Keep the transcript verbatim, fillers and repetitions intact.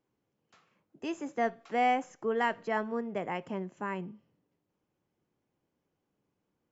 This is the best Gulab Jamun that I can find